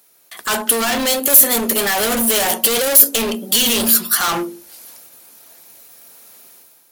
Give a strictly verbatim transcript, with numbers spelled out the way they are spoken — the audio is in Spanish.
Actualmente es el entrenador de arqueros en Gillingham.